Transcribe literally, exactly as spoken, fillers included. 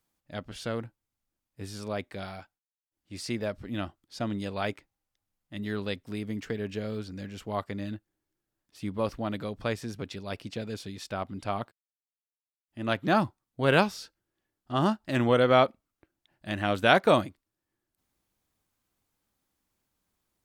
episode. This is like uh, you see that, you know, someone you like, and you're like leaving Trader Joe's and they're just walking in. So you both want to go places, but you like each other, so you stop and talk. And like, no, what else? Uh-huh. And what about, and how's that going?